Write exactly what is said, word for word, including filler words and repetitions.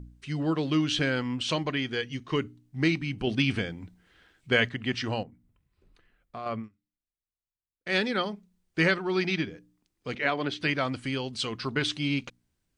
if you were to lose him, somebody that you could maybe believe in that could get you home. Um, and, you know, they haven't really needed it. Like, Allen has stayed on the field, so Trubisky